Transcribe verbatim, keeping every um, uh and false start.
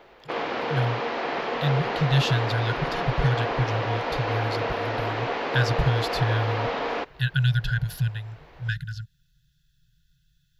You know, in what conditions, or like what type of project would you want to use a bond on, as opposed to another type of funding mechanism?